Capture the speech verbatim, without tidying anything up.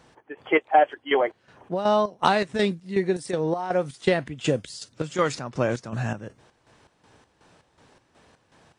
this kid, Patrick Ewing. Well, I think you're going to see a lot of championships. Those Georgetown players don't have it.